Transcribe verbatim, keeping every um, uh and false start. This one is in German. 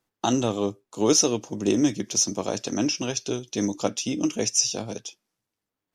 Andere, größere Probleme gibt es im Bereich der Menschenrechte, Demokratie und Rechtssicherheit.